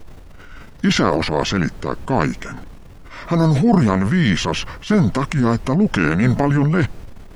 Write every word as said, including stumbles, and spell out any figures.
Isä osaa selittää kaiken. Hän on hurjan viisas sen takia, että lukee niin paljon lehtiä.